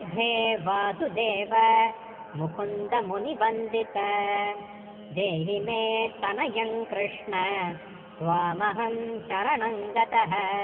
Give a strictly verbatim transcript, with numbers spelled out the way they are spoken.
हे वासुदेव मुकुंद मुनिवंदित देहि मे तनयं कृष्ण त्वामहं शरणं गतः।